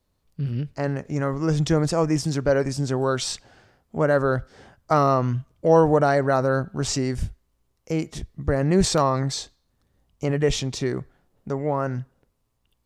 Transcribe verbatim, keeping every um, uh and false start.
mm-hmm. and, you know, listen to them and say, oh, these ones are better, these ones are worse, whatever. Um, or would I rather receive eight brand new songs in addition to the one